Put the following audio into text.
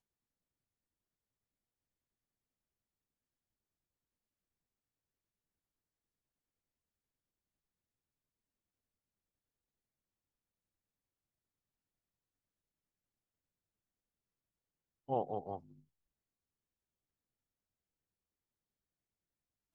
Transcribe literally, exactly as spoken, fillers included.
어, 어, 어.